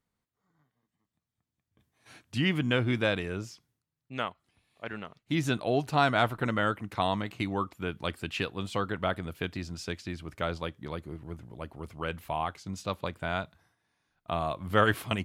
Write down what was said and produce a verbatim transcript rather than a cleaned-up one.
Do you even know who that is? No, I do not. He's an old-time African-American comic. He worked the like the Chitlin circuit back in the fifties and sixties with guys like like with like with Red Fox and stuff like that. Uh, very funny